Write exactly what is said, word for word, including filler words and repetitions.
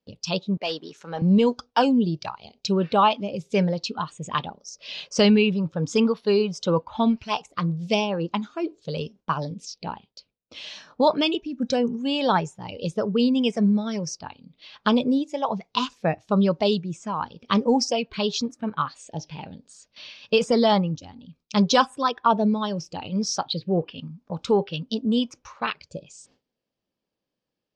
you know, taking baby from a milk-only diet to a diet that is similar to us as adults. So moving from single foods to a complex and varied and hopefully balanced diet. What many people don't realise though is that weaning is a milestone and it needs a lot of effort from your baby's side and also patience from us as parents. It's a learning journey, and just like other milestones such as walking or talking, it needs practice.